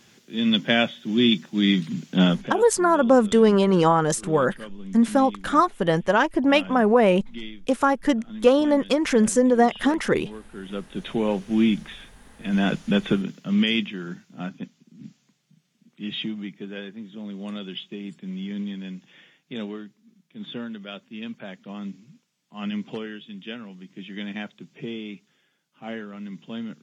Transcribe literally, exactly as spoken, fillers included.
In the past week, we've... Uh, I was not above doing any honest work and felt confident that I could make my way if I could gain an entrance into that country. Workers up to twelve weeks, and that that's a, a major I think, issue because I think there's only one other state in the union, and you know we're concerned about the impact on on employers in general because you're going to have to pay higher unemployment